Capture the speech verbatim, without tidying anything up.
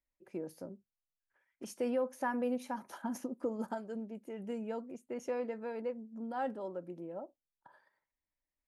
yıkıyorsun. İşte yok sen benim şampuanımı kullandın, bitirdin. Yok işte şöyle böyle bunlar da olabiliyor.